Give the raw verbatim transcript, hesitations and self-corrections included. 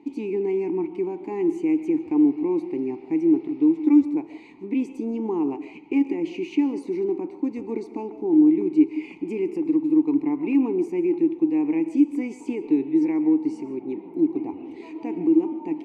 Ее на ярмарке вакансий, а тех, кому просто необходимо трудоустройство, в Бресте немало. Это ощущалось уже на подходе к горосполкому. Люди делятся друг с другом проблемами, советуют, куда обратиться, и сетуют. Без работы сегодня никуда. Так было, так